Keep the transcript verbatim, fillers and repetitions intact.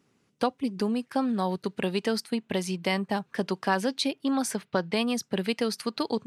Топли думи към новото правителство и президента, като каза, че има съвпадение с правителството от